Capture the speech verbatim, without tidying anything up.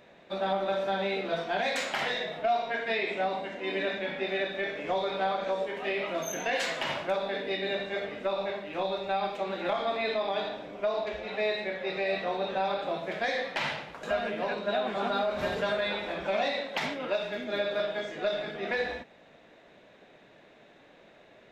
Down left hand knee, left hand eight. twelve fifty, twelve fifty, minute fifty, minute fifty. Hold it down, twelve fifty, twelve fifty. twelve fifty, minute fifty, twelve fifty. Hold it down, from the you're not on the line. twelve fifty bid, fifty bid. Hold it down, twelve fifty. seventy, hold it down, hold down, ten seventy, ten seventy. Left fifty, left fifty, left fifty bid.